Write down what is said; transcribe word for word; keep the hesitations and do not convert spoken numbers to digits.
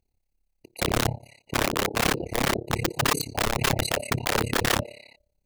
这样，就是我我有时候对特别喜欢那个小学堂的学生，